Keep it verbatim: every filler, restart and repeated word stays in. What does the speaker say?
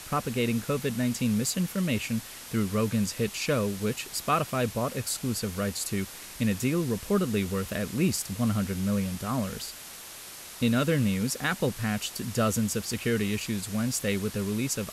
propagating COVID nineteen misinformation through Rogan's hit show, which Spotify bought exclusive rights to in a deal reportedly worth at least one hundred million dollars. In other news, Apple patched dozens of security issues Wednesday with the release of